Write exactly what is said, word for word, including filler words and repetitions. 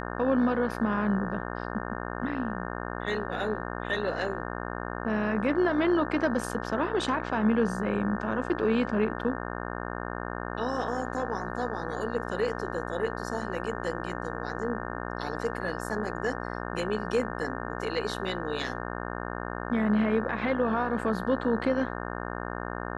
أول مرّة أسمع عنّه ده. حلو أوي، حلو أوي. فجِبنا منّه كده، بس بصراحة مش عارفة أعمله إزاي، ما تعرفي تقولي لي طريقته؟ آه، آه طبعًا، طبعًا، أقول لِك طريقته، ده طريقته سهلة جدًا، جدًا، وبعدين على فكرة السمك ده جميل جدًا، ما تقلقيش منّه يعني. يعني هيبقى حلو، هاعرف أضبطه وكده؟